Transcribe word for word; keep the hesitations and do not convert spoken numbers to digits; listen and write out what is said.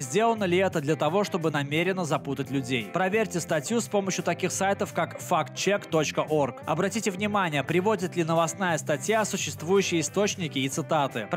Сделано ли это для того, чтобы намеренно запутать людей? Проверьте статью с помощью таких сайтов, как факт чек точка орг. Обратите внимание, приводит ли новостная статья существующие источники и цитаты.